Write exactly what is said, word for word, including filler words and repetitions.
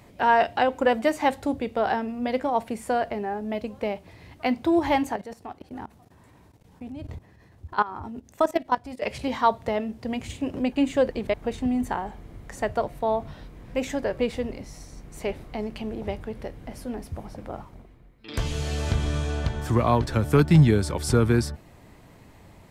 Uh, I could have just have two people, a medical officer and a medic there, and two hands are just not enough. We need um, first aid parties to actually help them to make sure, making sure the evacuation means are settled for, make sure the patient is safe and it can be evacuated as soon as possible. Throughout her thirteen years of service,